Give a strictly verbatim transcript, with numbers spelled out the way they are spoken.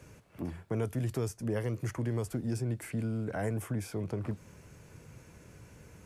Mhm. Weil natürlich, du hast während dem Studium hast du irrsinnig viel Einflüsse und dann gibt